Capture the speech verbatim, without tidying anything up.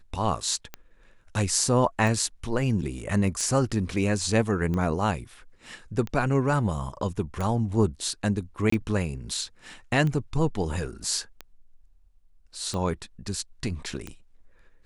passed, I saw as plainly and exultantly as ever in my life the panorama of the brown woods and the grey plains and the purple hills. Saw it distinctly,